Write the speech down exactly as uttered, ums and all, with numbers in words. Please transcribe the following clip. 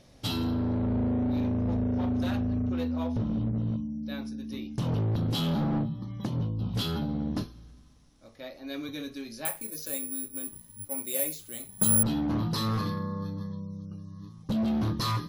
Pop that and pull it off down to the D. Okay, and then we're going to do exactly the same movement from the A string